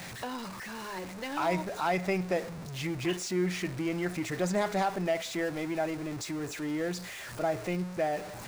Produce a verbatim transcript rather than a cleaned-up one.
Oh, God, no. I, th- I think that jiu-jitsu should be in your future. It doesn't have to happen next year, maybe not even in two or three years, but I think that